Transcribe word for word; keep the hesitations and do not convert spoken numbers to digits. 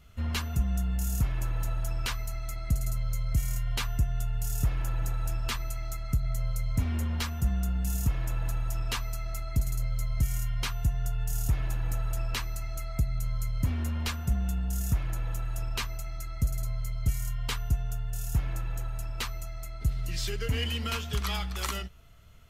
Il s'est donné l'image de marque d'un homme